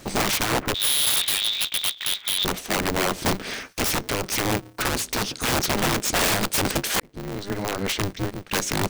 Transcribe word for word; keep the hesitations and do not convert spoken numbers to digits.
vorgeworfen, die Situation künstlich auszunutzen, zu Fake News, wie man bestimmt Presse